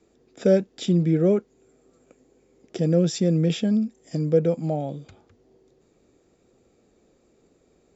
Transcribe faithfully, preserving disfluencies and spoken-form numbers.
Third Chin Bee Road Canossian Mission and Bedok Mall